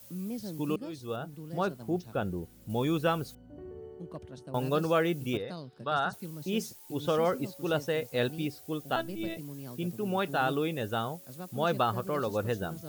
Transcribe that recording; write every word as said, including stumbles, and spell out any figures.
স্কুললৈ যোৱা মই খুব কান্দো ময়ো যাম অংগনৱাড়ীত দিয়ে বা ইছ ওচৰৰ স্কুল আছে এল পি স্কুল তাত দিয়ে কিন্তু মই তালৈ নাযাওঁ মই বাহঁতৰ লগতহে যাম